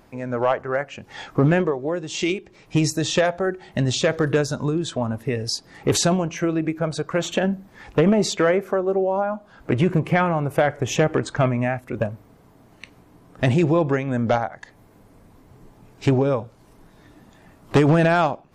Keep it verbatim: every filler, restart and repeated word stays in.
in the right direction. Remember, we're the sheep, He's the shepherd, and the shepherd doesn't lose one of His. If someone truly becomes a Christian, they may stray for a little while, but you can count on the fact the shepherd's coming after them. And He will bring them back. He will. They went out